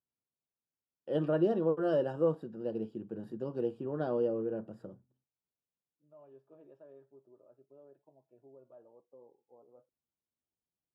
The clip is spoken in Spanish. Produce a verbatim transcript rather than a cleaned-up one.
En realidad ninguna de las dos se tendría que elegir, pero si tengo que elegir una, voy a volver al pasado. No, yo escogería saber el futuro, así puedo ver como que jugó el baloto o algo así.